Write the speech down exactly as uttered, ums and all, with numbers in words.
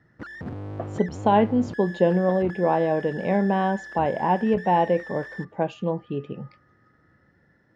Subsidence will generally dry out an air mass by adiabatic or compressional heating.